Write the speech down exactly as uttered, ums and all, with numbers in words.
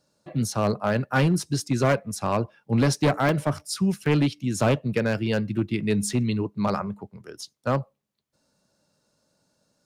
Seitenzahl ein, eins bis die Seitenzahl und lässt dir einfach zufällig die Seiten generieren, die du dir in den zehn Minuten mal angucken willst. Ja?